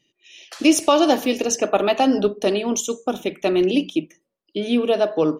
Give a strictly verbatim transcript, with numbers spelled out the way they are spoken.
Disposa de filtres que permeten d'obtenir un suc perfectament líquid, lliure de polpa.